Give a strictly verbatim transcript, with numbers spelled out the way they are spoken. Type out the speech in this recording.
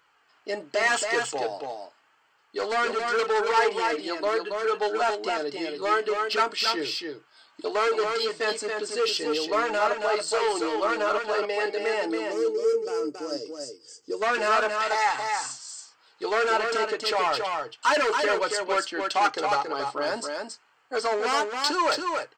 In basketball, you learn to dribble right-handed, you learn to dribble left-handed, you learn to jump shoot. You learn the defensive position. You learn how to play zone. You learn how to play man-to-man. You learn inbound plays. You learn how to pass. You learn how to take a charge. I don't care what sport you're talking about, my friends. There's a lot to it.